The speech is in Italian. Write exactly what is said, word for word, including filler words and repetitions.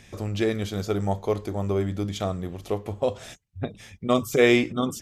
stato un genio, ce ne saremmo accorti quando avevi dodici anni, purtroppo non sei, non